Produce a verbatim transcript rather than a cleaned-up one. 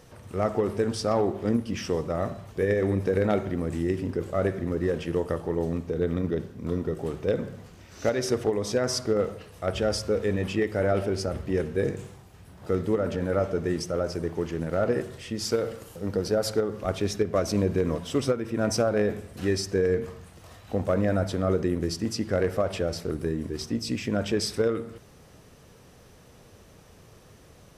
la Colterm sau în Chișoda, pe un teren al primăriei, fiindcă are primăria Giroc acolo un teren lângă, lângă Colterm, care să folosească această energie care altfel s-ar pierde, căldura generată de instalație de cogenerare, și să încălzească aceste bazine de not. Sursa de finanțare este Compania Națională de Investiții, care face astfel de investiții și în acest fel